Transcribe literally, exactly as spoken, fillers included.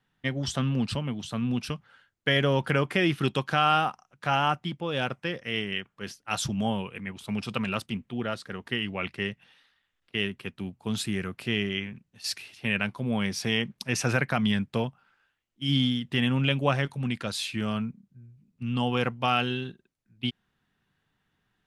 me gustan mucho, me gustan mucho, pero creo que disfruto cada, cada tipo de arte, eh, pues a su modo. Eh, me gustan mucho también las pinturas, creo que igual que, que, que tú considero que, es que generan como ese, ese acercamiento y tienen un lenguaje de comunicación no verbal